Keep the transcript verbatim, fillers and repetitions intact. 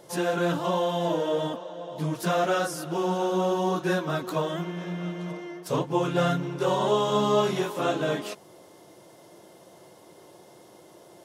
تره ها دورتر از بعد مکان تا بلندای فلک